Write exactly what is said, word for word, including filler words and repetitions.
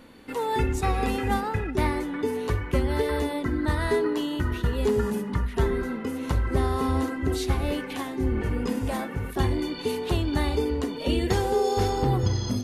หัวใจร้องดังเกิดมามีเพียงหนึ่งครั้งลองใช้ครั้งหนึ่งกับฝันให้มันได้รู้